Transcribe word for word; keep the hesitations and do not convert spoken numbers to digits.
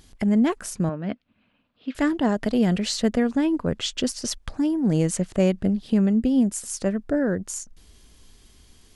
And the next moment, he found out that he understood their language just as plainly as if they had been human beings instead of birds.